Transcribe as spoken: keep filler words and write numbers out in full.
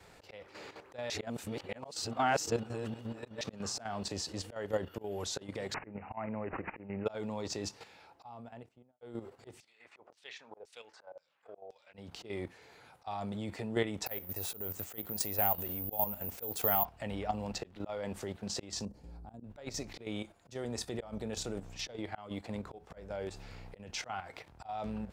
kit. And for me, the sounds is, is very, very broad, so you get extremely high noise, extremely low noises. Um, and if you know, if, if you're proficient with a filter or an E Q, um, you can really take the sort of the frequencies out that you want and filter out any unwanted low-end frequencies. And, and basically, during this video, I'm going to sort of show you how you can incorporate those in a track. Um,